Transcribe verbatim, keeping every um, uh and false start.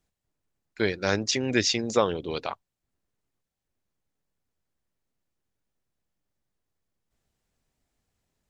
对，南京的心脏有多大？